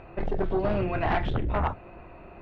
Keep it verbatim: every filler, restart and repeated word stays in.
to the balloon when it actually popped.